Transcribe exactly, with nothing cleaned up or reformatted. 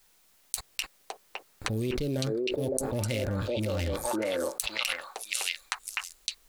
Owetena ok ohero nyoyo.